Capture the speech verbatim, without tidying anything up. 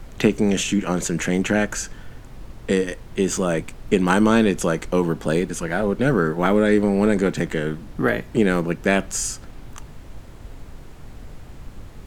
taking a shoot on some train tracks it is like, in my mind, it's like overplayed. It's like, I would never, why would I even want to go take a, right? You know, like that's,